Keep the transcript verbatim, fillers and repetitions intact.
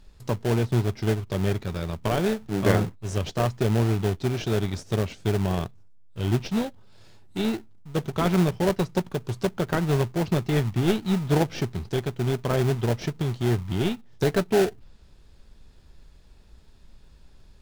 по-лесно за човек от Америка да я направи. Да. А, за щастие можеш да отидеш и да регистрираш фирма лично и да покажем на хората стъпка по стъпка как да започнат Еф Би Ей и дропшипинг, тъй като ние правим и дропшипинг и Еф Би Ей, тъй като